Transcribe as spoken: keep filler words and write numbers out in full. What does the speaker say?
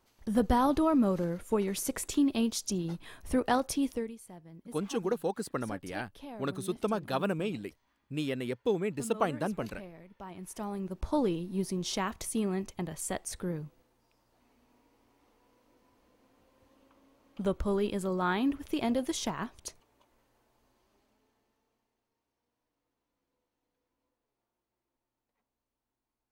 The Baldor motor for your sixteen H D through L T thirty-seven is கொஞ்சம் கூட focus பண்ண மாட்டியா? உனக்கு சுத்தமா கவனமே இல்லை. நீ என்னை எப்பவுமே டிசப்பாயிண்ட் தான் பண்ற. By installing the pulley using shaft sealant and a set screw. The pulley is aligned with the end of the shaft.